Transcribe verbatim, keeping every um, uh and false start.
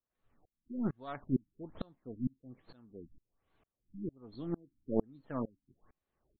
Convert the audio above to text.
Tym właśnie twórczą przewodnikiem chcę być i zrozumieć tajemnicę losu.